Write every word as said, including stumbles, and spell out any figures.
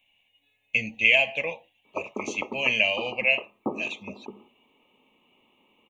En teatro participó en la obra "Las mujeres".